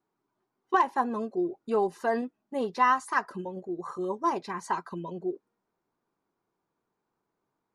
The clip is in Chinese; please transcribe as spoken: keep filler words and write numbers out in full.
外藩蒙古又分内扎萨克蒙古和外扎萨克蒙古。